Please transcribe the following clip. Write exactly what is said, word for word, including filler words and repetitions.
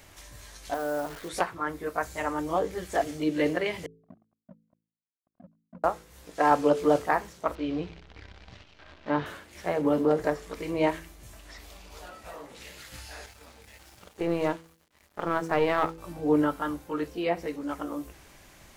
uh, susah menghancurkan secara manual, itu bisa di blender ya. Kita bulat-bulatkan seperti ini. Nah, saya bulat-bulatkan seperti ini ya. Seperti ini ya. Karena saya menggunakan kulit hias, saya gunakan untuk